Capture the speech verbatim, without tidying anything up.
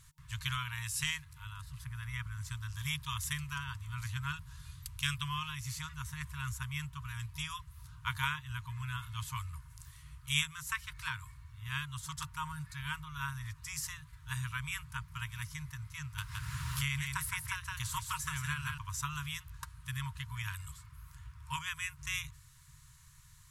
Yo quiero agradecer a la Subsecretaría de Prevención del Delito, a Senda a nivel regional, que han tomado la decisión de hacer este lanzamiento preventivo acá en la comuna de Osorno. Y el mensaje es claro, ya nosotros estamos entregando las directrices, las herramientas para que la gente entienda que en estas fiestas que son para celebrarlas, para pasarla bien, tenemos que cuidarnos. Obviamente